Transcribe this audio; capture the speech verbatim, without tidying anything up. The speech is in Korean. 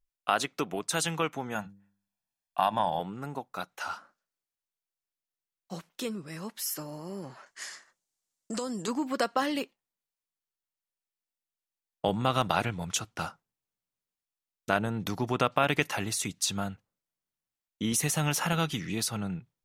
아직도 못 찾은 걸 보면 아마 없는 것 같아. 없긴 왜 없어. 넌 누구보다 빨리... 엄마가 말을 멈췄다. 나는 누구보다 빠르게 달릴 수 있지만 이 세상을 살아가기 위해서는